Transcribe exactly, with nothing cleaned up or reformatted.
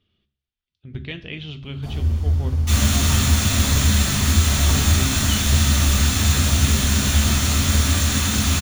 Een bekend ezelsbruggetje op de volgorde.